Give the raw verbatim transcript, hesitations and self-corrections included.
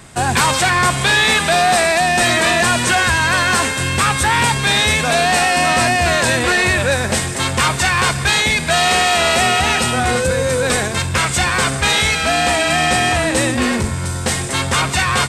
I'll try, baby. I'll try. I'll try, baby. I'll try, baby. I'll try, baby. I'll try.